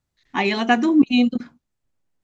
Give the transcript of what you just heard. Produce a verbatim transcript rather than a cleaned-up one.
Aí ela tá dormindo.